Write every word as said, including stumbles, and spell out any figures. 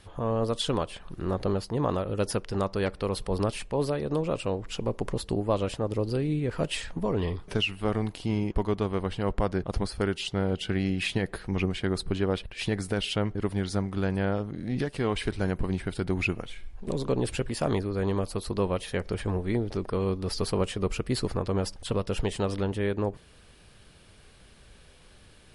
zatrzymać. Natomiast nie ma recepty na to, jak to rozpoznać, poza jedną rzeczą. Trzeba po prostu uważać na drodze i jechać wolniej. Też warunki pogodowe, właśnie opady atmosferyczne, czyli śnieg, możemy się go spodziewać. Śnieg z deszczem, również zamglenia. Jakie oświetlenia powinniśmy wtedy używać? No zgodnie z przepisami. Tutaj nie ma co cudować, jak to się mówi, tylko dostosować się do przepisów. Natomiast trzeba też mieć na względzie jedną